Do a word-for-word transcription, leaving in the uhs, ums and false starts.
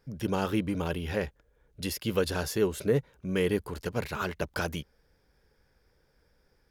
دماغی بیماری ہے جس کی وجہ سے اس نے میرے کُرتے پر رال ٹپکا دی۔